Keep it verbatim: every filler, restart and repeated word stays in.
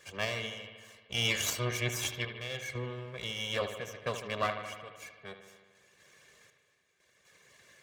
né? E, e Jesus existiu mesmo e ele fez aqueles milagres todos que